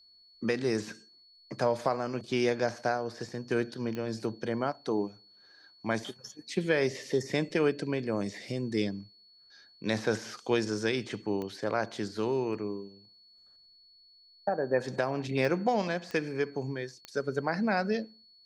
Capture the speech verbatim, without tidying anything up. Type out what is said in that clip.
Beleza. Eu tava falando que ia gastar os sessenta e oito milhões do prêmio à toa. Mas se você tiver esses sessenta e oito milhões rendendo nessas coisas aí, tipo, sei lá, tesouro. Cara, deve dar um dinheiro bom, né? Pra você viver por mês. Não precisa fazer mais nada.